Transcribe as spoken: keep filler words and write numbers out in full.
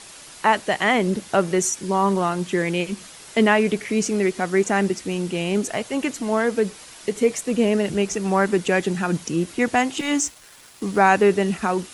at the end of this long, long journey, and now you're decreasing the recovery time between games, I think it's more of a, it takes the game and it makes it more of a judge on how deep your bench is rather than how